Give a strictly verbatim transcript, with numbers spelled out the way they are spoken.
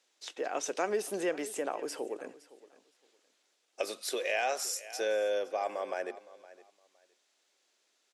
Also da müssen Sie ein bisschen ausholen. Also zuerst äh, war mal meine